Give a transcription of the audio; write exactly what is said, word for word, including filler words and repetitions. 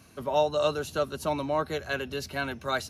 of all the other stuff that's on the market at a discounted price.